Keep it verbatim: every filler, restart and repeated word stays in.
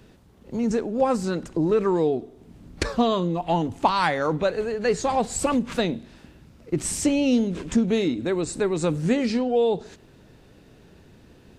It means it wasn't literal tongue on fire, but they saw something. It seemed to be. There was, there was a visual